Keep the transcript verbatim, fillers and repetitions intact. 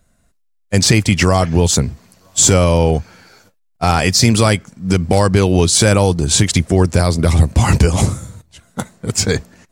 and safety Gerard Wilson. So uh, it seems like the bar bill was settled, the sixty-four thousand dollars bar bill. That's it.